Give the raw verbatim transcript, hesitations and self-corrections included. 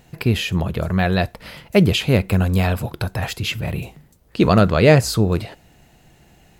és magyar mellett. Egyes helyeken a nyelvoktatást is veri. Ki van adva a jelszó, hogy